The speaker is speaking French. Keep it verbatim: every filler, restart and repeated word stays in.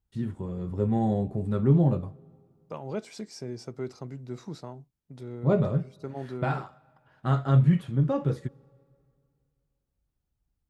vivre euh, vraiment convenablement là-bas. Bah, en vrai, tu sais que c'est, ça peut être un but de fou, ça, hein, Ouais, de, bah de ouais. justement de. Bah, un, un but, même pas, parce que